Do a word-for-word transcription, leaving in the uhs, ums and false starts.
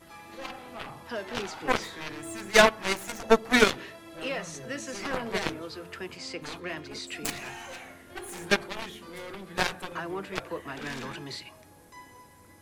Hello, please, please. Siz yapmayın, siz okuyun. Yes, this is Helen Daniels of twenty-six Ramsey Street. Sizle konuşmuyorum Bülent Hanım. I want to report my granddaughter missing.